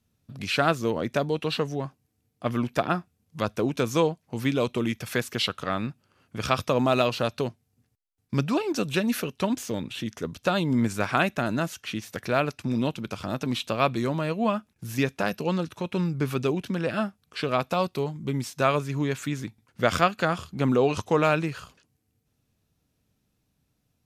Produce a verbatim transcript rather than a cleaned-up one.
הפגישה הזו הייתה באותו שבוע, אבל הוא טעה, והטעות הזו הובילה אותו להתאפס כשקרן, וכך תרמה להרשעתו. מדוע אם זאת ג'ניפר תומפסון, שהתלבטה אם היא מזהה את האנס כשהסתכלה על התמונות בתחנת המשטרה ביום האירוע, זיהתה את רונלד קוטון בוודאות מלאה, כשראתה אותו במסדר הזיהוי הפיזי, ואחר כך גם לאורך כל ההליך.